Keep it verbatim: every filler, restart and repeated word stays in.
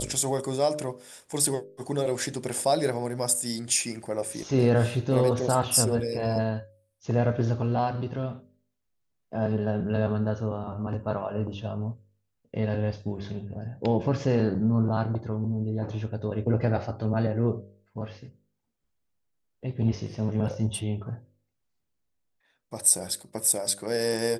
successo qualcos'altro, forse qualcuno era uscito per falli, eravamo rimasti in cinque alla fine. Sì, era uscito Veramente una Sasha situazione. perché se l'era presa con l'arbitro, eh, l- l'aveva mandato a male parole, diciamo, e l'aveva espulso, mi pare. O forse non l'arbitro, uno degli altri giocatori, quello che aveva fatto male a lui, forse. E quindi sì, siamo rimasti in cinque. Pazzesco, pazzesco. E